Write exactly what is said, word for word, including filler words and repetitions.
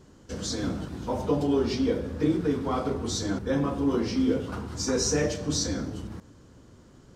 por cento. Oftalmologia, trinta e quatro por cento. Dermatologia, dezessete por cento.